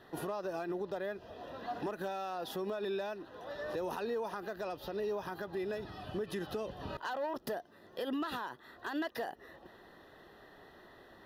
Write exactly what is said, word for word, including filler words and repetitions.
afraad ay nagu dareen marka Somaliland ee waxalii waxaan ka galabsanay iyo waxaan ka biinay ma jirto aruurta ilmaha annaka